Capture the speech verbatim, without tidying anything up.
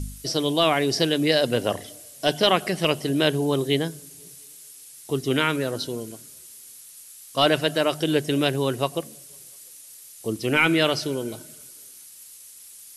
صلى الله عليه وسلم: يا أبا ذر، أترى كثرة المال هو الغنى؟ قلت: نعم يا رسول الله. قال: فترى قلة المال هو الفقر؟ قلت: نعم يا رسول الله.